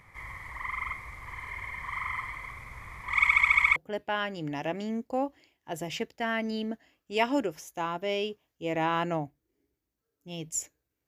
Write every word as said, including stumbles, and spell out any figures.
Poklepáním na ramínko a zašeptáním Jahodo, vstávej, je ráno. Nic.